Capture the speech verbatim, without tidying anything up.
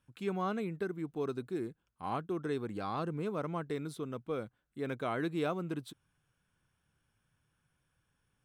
முக்கியமான இன்டர்வியூ போறதுக்கு auto driver யாருமே வரமாட்டேன்னு சொன்னப்ப எனக்கு அழுகையா வந்துருச்சு.